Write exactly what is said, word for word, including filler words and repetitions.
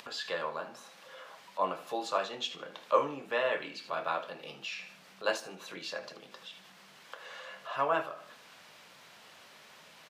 The scale length on a full-size instrument only varies by about an inch, less than three centimeters. However,